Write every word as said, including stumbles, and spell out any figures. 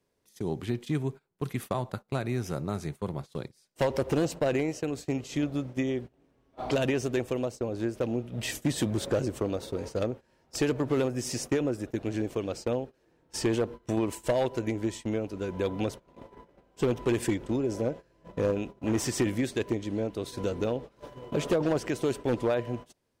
seu objetivo porque falta clareza nas informações. Falta transparência no sentido de clareza da informação. Às vezes está muito difícil buscar as informações, sabe? Seja por problemas de sistemas de tecnologia da informação, seja por falta de investimento de, de algumas, principalmente prefeituras, né? É, nesse serviço de atendimento ao cidadão. Mas tem algumas questões pontuais.